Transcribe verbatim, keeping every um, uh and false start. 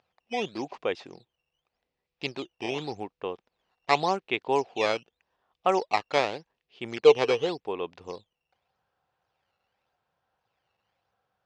মই দুখ পাইছোঁ, কিন্তু এই মুহূৰ্তত আমাৰ কেকৰ সোৱাদ আৰু আকাৰ সীমিতভাৱেহে উপলব্ধ।